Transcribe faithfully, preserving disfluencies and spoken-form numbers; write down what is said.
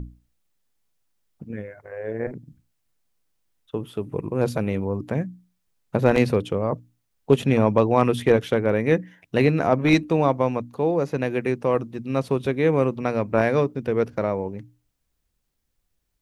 नहीं अरे, शुभ शुभ बोलो, ऐसा नहीं बोलते हैं। ऐसा नहीं सोचो आप। कुछ नहीं हो, भगवान उसकी रक्षा करेंगे। लेकिन अभी तुम आपा मत को ऐसे नेगेटिव थॉट, जितना सोचोगे और उतना घबराएगा उतनी तबीयत खराब होगी।